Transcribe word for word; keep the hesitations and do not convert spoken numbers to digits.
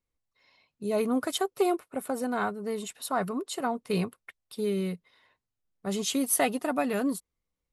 E aí nunca tinha tempo pra fazer nada, daí a gente pensou: "Ai, vamos tirar um tempo, porque a gente segue trabalhando".